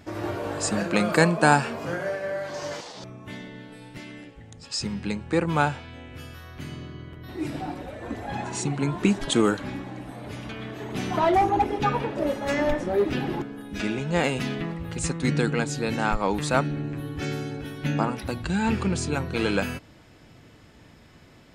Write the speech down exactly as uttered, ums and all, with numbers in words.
Simpleng kanta, sa simpleng pirma, sa simpleng picture. Galing nga eh, kasi sa Twitter ko lang sila nakakausap. Parang tagal ko na silang kilala.